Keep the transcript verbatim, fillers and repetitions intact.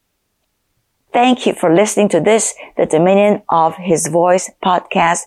Thank you for listening to this, the Dominion of His Voice podcast